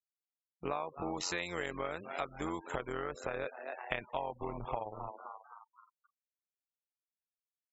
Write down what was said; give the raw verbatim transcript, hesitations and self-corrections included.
Lau Pu Singh Raymond, Abdul Qadir Syed, and Aw Boon Haw.